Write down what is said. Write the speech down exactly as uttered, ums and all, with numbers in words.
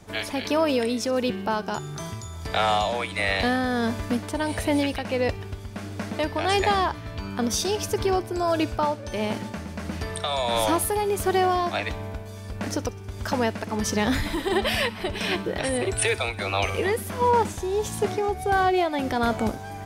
最近多いよ異常リッパーが。ああ多いね。うんめっちゃランク戦で見かける。でこの間あの寝室鬼没のリッパーおってさすがにそれはちょっとかもやったかもしれん。強いと思うけどな俺。嘘寝室鬼没はありやないんかなと思う。